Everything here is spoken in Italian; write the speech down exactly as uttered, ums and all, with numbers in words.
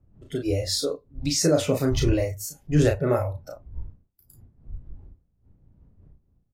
Frutto di esso visse la sua fanciullezza, Giuseppe Marotta.